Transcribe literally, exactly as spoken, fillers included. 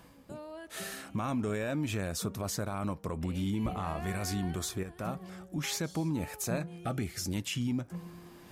Mám dojem, že sotva se ráno probudím a vyrazím do světa, už se po mně chce, abych s něčím